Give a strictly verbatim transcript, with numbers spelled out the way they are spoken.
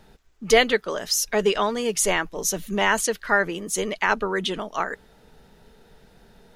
Dendroglyphs are the only examples of massive carvings in Aboriginal art.